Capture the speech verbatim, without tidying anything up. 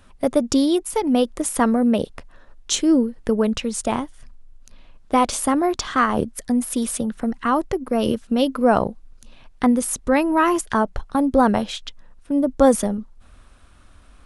that the deeds that make the summer make to the winter's death, that summer tides unceasing from out the grave may grow, and the spring rise up unblemished from the bosom